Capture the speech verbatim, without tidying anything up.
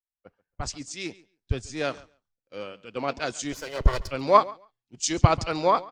Parce qu'il dit, de dire, euh, de demander à Dieu, Seigneur, pardonne-moi, Dieu pardonne-moi,